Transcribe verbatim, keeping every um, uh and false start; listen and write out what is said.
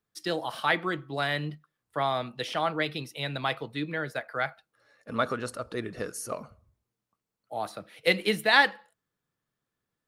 still a hybrid blend from the Sean rankings and the Michael Dubner. Is that correct? And Michael just updated his, so. Awesome. And is that,